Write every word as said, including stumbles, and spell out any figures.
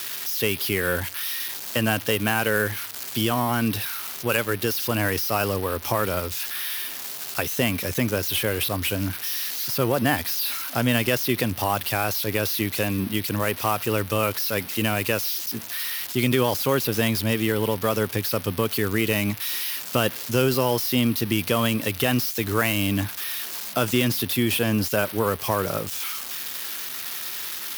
stake here, in that they matter beyond whatever disciplinary silo we're a part of. I think. I think that's a shared assumption. So what next? I mean, I guess you can podcast. I guess you can you can write popular books. Like, you know, I guess you can do all sorts of things. Maybe your little brother picks up a book you're reading, but those all seem to be going against the grain of the institutions that we're a part of.